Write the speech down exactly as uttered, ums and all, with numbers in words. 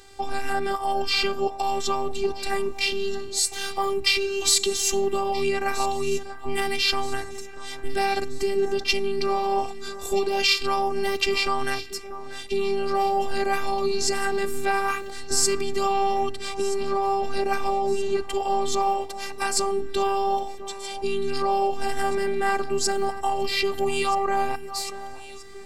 آخه همه عاشق و آزادی و تن کیست؟ آن کیست که سودای رهایی ننشاند؟ بر دل به چنین راه خودش را نکشاند. این راه رهایی ز همه وهم ز بیداد، این راه رهایی تو آزاد از آن داد. این راه همه مرد و زن و عاشق و یار است.